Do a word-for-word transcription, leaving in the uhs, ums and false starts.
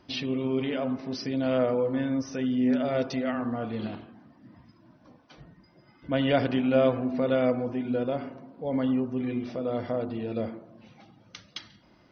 شرور أنفسنا ومن سيئات أعمالنا من يهد الله فلا مضل له ومن يضلل فلا هادي له